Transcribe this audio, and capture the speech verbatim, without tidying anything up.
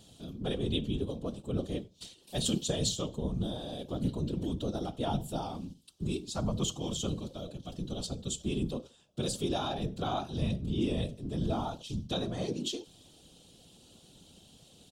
breve riepilogo un po' di quello che è successo con eh, qualche contributo dalla piazza di sabato scorso, il corteo che è partito da Santo Spirito per sfilare tra le vie della Città dei Medici.